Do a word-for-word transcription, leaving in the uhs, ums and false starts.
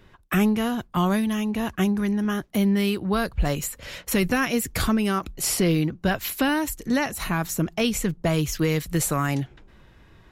anger, our own anger, anger in the ma- in the workplace. So that is coming up soon. But first, let's have some Ace of Base with The Sign.